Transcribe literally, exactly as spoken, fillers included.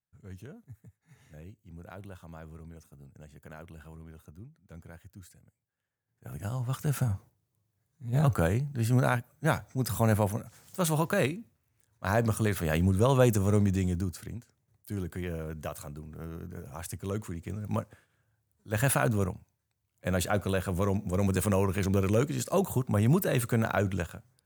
Weet je? Nee, je moet uitleggen aan mij waarom je dat gaat doen. En als je kan uitleggen waarom je dat gaat doen, dan krijg je toestemming. Dan dacht ik, oh, wacht even. Ja. Oké, okay, dus je moet eigenlijk... Ja, ik moet er gewoon even over... Het was wel oké. Okay, maar hij heeft me geleerd van... Ja, je moet wel weten waarom je dingen doet, vriend. Tuurlijk kun je dat gaan doen. Uh, hartstikke leuk voor die kinderen. Maar leg even uit waarom. En als je uit kan leggen waarom, waarom het even nodig is, omdat het leuk is, is het ook goed. Maar je moet even kunnen uitleggen